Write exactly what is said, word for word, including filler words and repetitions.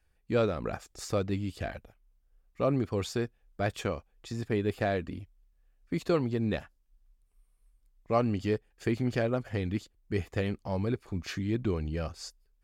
یادم رفت، سادگی کردم. ران میپرسه بچه‌ها چیزی پیدا کردی؟ ویکتور میگه نه. ران میگه فکر میکردم هنریک بهترین عامل پولشویی دنیاست.